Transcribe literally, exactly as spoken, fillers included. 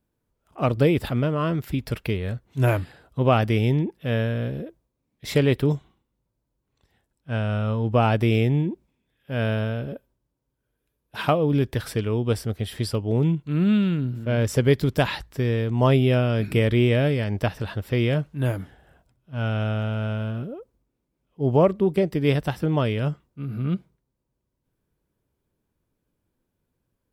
أرضية حمام عام في تركيا. نعم. وبعدين آه شلته آه وبعدين آه حاولت تغسله بس ما كانش فيه صابون، مم. فسبته تحت مية جارية يعني تحت الحنفية. نعم. آه وبرضو كانت ايديها تحت المية. مم.